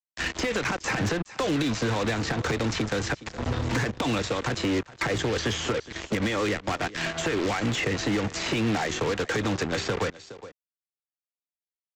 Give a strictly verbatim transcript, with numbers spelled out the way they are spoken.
接着它产生动力之后，亮相推动汽车在动的时候，它其实排出的是水，也没有二氧化碳，所以完全是用氢来所谓的推动整个社会。